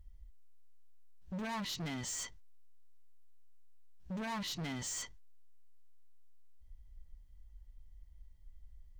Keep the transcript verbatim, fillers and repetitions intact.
brashness, brashness.